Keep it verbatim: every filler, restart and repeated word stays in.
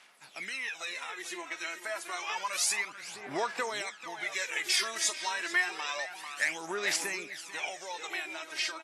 Immediately, obviously, we'll get there fast, but I want to see them work their way up where we get a true supply-demand model, and we're really seeing the overall demand, not the short.